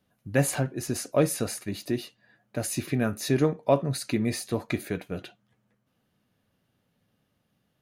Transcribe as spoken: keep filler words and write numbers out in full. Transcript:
Deshalb ist es äußerst wichtig, dass die Finanzierung ordnungsgemäß durchgeführt wird.